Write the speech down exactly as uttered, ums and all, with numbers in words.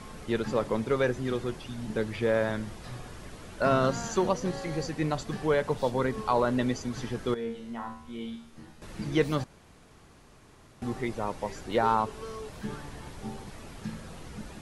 je docela kontroverzní rozhodčí, takže uh, souhlasím s tím, že City nastupuje jako favorit, ale nemyslím si, že to je nějaký jednoduchý zápas. Já